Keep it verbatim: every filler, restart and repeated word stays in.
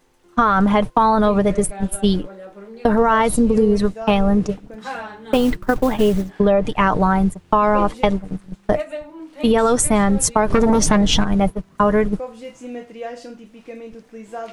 Tom had fallen over the distant sea. The horizon blues were pale and dim. Faint purple hazes blurred the outlines of far-off headlands and cliffs. The yellow sand sparkled in the sunshine as if powdered with... Objetos e materiais são tipicamente utilizados